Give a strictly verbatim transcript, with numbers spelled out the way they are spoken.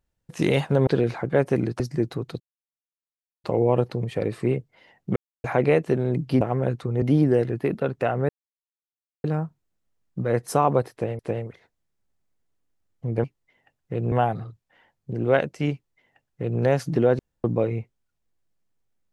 دلوقتي احنا من الحاجات اللي نزلت وتطورت ومش عارف ايه، الحاجات اللي الجديدة عملت وجديدة اللي تقدر تعملها بقت صعبة تتعمل. ده المعنى. دلوقتي الناس دلوقتي بقى ايه؟